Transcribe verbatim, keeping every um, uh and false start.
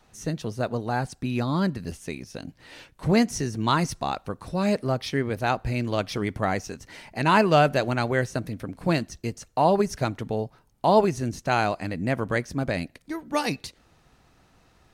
essentials that will last beyond the season. Quince is my spot for quiet luxury without paying luxury prices. And I love that when I wear something from Quince, it's always comfortable, always in style, and it never breaks my bank. You're right.